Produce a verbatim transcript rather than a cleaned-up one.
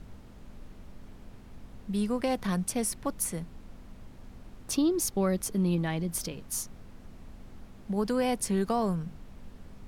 미국의 단체 스포츠. Team sports in the United States. 모두의 즐거움.